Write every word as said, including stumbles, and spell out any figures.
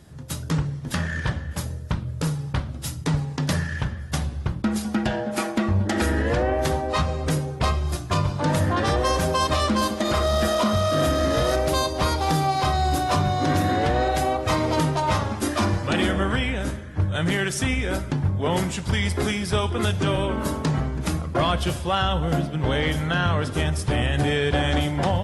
I'm here to see you. Won't you please, please open the door? I brought you flowers, been waiting hours, can't stand it anymore.